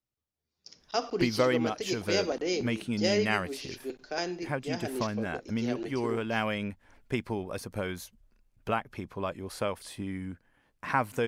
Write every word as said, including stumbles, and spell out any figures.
be very much of a, making a new narrative. How do you define that? I mean, you're, you're allowing people, I suppose, black people like yourself, to have the,